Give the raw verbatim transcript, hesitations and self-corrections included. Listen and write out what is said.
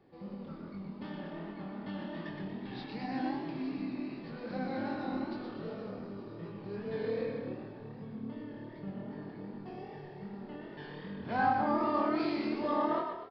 Memories